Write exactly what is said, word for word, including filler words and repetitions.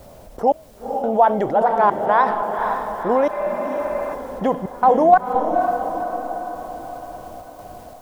พรุ่งวันหยุดราชการนะรู้หรือหยุดเอาด้วย